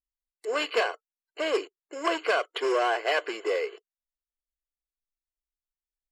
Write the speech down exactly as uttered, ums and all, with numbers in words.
Wake up. Hey, wake up to a happy day.